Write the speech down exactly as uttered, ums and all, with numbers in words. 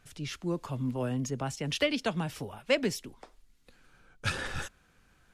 auf die Spur kommen wollen. Sebastian, stell dich doch mal vor. Wer bist du?